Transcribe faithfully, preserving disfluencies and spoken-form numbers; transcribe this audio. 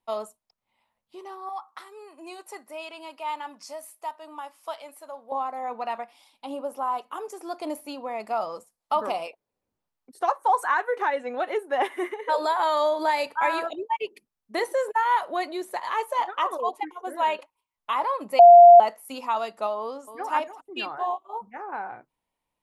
goes, you know, I'm new to dating again. I'm just stepping my foot into the water or whatever. And he was like, I'm just looking to see where it goes. Okay. Stop false advertising. What is this? Hello. Like, are you um, like, this is not what you said. I said, no, I told him, I was sure. like, I don't date. Let's see how it goes no, type of people. Not. Yeah.